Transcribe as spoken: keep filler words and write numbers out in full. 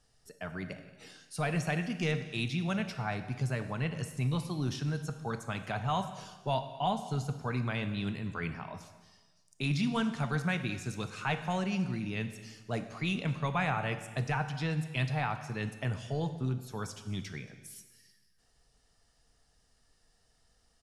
every day. So I decided to give A G one a try because I wanted a single solution that supports my gut health while also supporting my immune and brain health. A G one covers my bases with high-quality ingredients like pre- and probiotics, adaptogens, antioxidants, and whole food-sourced nutrients.